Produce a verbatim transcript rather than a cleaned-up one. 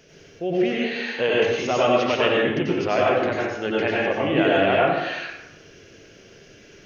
Profi. Äh, das ist aber nicht mal deine Miete bezahlt, du kannst eine kleine Familie ernähren.